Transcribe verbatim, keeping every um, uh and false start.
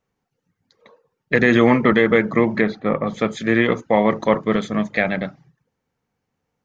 It is owned today by Groupe Gesca, a subsidiary of Power Corporation of Canada.